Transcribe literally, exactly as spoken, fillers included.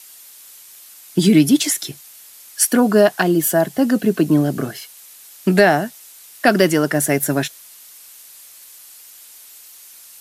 Юридически? Строгая Алиса Ортега приподняла бровь. Да, когда дело касается вашей...